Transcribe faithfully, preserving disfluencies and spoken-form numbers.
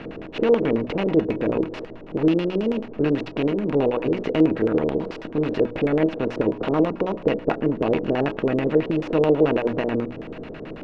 Children tended the goats, wee, slim boys and girls, whose appearance was so colorful that Button Bright laughed whenever he saw one of them.